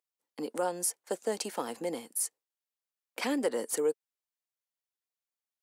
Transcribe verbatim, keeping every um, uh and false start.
and it runs for thirty-five minutes. Candidates are